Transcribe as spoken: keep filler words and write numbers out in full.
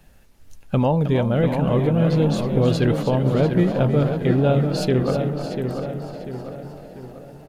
Among the American organizers was Reform Rabbi Abba Hillel Silver.